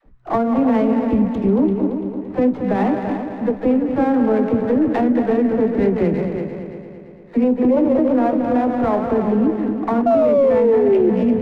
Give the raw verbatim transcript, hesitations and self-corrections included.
On the line P Q, set back, the pins are vertical and well separated. Replace the glass slab properly on the external A G